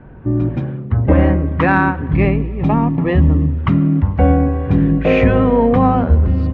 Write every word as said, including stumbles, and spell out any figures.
When God gave out rhythm, sure was